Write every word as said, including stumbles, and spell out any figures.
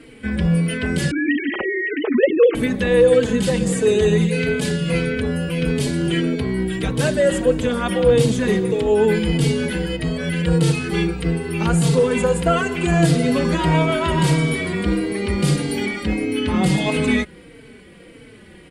Duvidei, hoje bem sei que até mesmo o diabo enjeitou as coisas daquele lugar. A morte